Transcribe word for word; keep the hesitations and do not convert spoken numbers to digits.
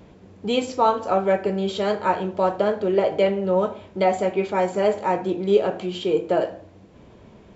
These forms of recognition are important to let them know their sacrifices are deeply appreciated